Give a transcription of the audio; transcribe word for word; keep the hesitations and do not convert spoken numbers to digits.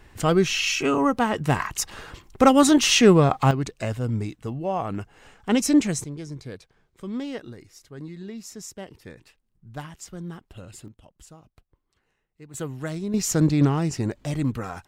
If I was sure about that, but I wasn't sure I would ever meet the one. And it's interesting, isn't it? For me at least, when you least suspect it, that's when that person pops up. It was a rainy Sunday night in Edinburgh,